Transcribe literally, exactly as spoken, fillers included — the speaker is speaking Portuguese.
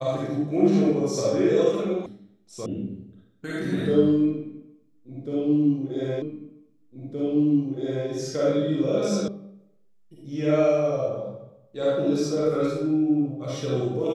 o cônjuge não pode saber, ela também não sabe. Tô entendendo. Então, então, é, então é, esse cara ele lança e a, e a Condessa vai atrás do. Acho que é Lopan,